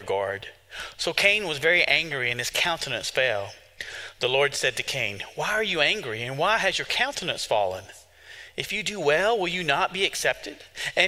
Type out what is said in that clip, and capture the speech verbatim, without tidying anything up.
regard. So Cain was very angry, and his countenance fell. The Lord said to Cain, "Why are you angry, and why has your countenance fallen? If you do well, will you not be accepted? And